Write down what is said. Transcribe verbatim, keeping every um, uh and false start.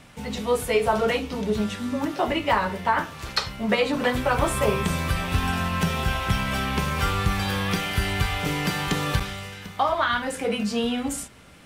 de vocês, adorei tudo, gente. Muito obrigada, tá? Um beijo grande pra vocês. Olá, meus queridinhos.